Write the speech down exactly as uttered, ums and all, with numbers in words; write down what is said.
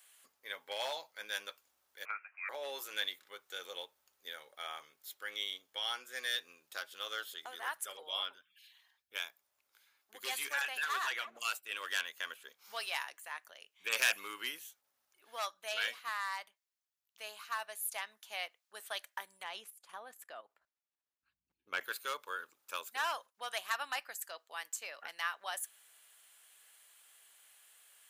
you know, ball, and then the and holes, and then you put the little, you know, um, springy bonds in it, and attach another, so you can oh, do like double cool. bond. Yeah. Because well, you had, that had. was like a must in organic chemistry. Well, yeah, exactly. They had movies. Well, they right? had, they have a STEM kit with like a nice telescope. Microscope or telescope? No. Well, they have a microscope one too, and that was